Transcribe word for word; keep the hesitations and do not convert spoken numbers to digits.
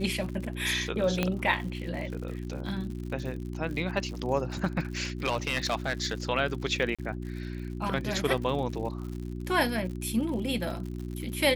什么的，有灵感之类的。是的，对，嗯，但是他灵感还挺多的，老天爷赏饭吃，从来都不缺灵感，专辑出的猛猛多。对对，挺努力的，确